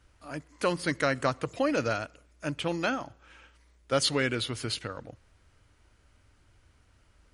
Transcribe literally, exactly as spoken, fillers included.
I don't think I got the point of that until now. That's the way it is with this parable.